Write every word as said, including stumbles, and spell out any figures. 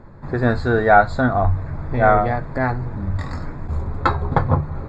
之前是压肾啊，压压肝。嗯